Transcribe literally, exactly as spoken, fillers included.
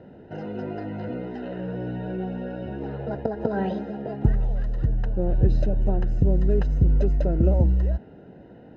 Ich hab Angst vor nichts und bist ein Lauch.